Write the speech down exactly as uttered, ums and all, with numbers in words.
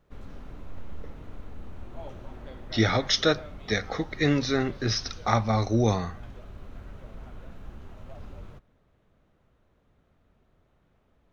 Die Hauptstadt der Cookinseln ist Avarua.